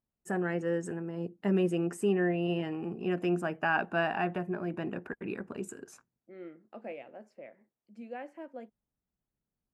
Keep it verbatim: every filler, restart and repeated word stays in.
sunrises and ama- amazing scenery and, you know, things like that. But I've definitely been to prettier places. Mm, okay, yeah, that's fair. Do you guys have like